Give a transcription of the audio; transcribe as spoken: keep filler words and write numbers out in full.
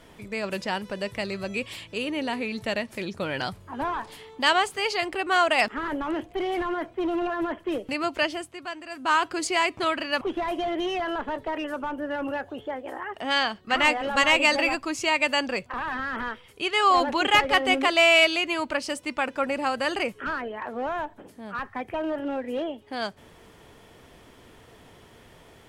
ಅವರ ಜಾನಪದ ಕಲೆ ಬಗ್ಗೆ ಏನೆಲ್ಲ ಹೇಳ್ತಾರೆ ತಿಳ್ಕೊಳ್ಳೋಣ. ನಮಸ್ತೆ ಶಂಕ್ರಮ್ಮ ಅವ್ರೆ. ನಮಸ್ತೆ ನಮಸ್ತೆ ನಮಸ್ತೆ. ನಿಮಗ್ ಪ್ರಶಸ್ತಿ ಬಂದಿರೋದ್ ಬಾ ಖುಷಿ ಆಯ್ತು ನೋಡ್ರಿ. ಖುಷಿ ಆಗ್ಯದ್ರಿ, ಎಲ್ಲ ಸರ್ಕಾರಿ ಬಂದಿದ್ರ ನಮ್ಗ ಖುಷಿ ಆಗ್ಯದ. ಹಾ, ಮನ್ಯಾಗ ಎಲ್ರಿಗೂ ಖುಷಿ ಆಗದನ್ರಿ. ಇದು ಬುರ್ರ ಕತೆ ಕಲೆಯಲ್ಲಿ ನೀವು ಪ್ರಶಸ್ತಿ ಪಡ್ಕೊಂಡಿರ್ ಹೌದಲ್ರಿ? ಹಾ, ಆ ಕತೆ ನೋಡ್ರಿ. ಹಾ